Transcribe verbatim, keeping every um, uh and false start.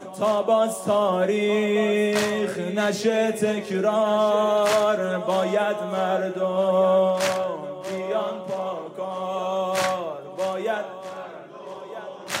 تا باز تاریخ نشه تکرار، باید مردم بیان پاکار، باید